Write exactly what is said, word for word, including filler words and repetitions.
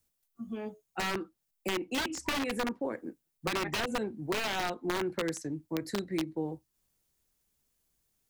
Mm-hmm. Um, and each thing is important, but it doesn't wear out one person or two people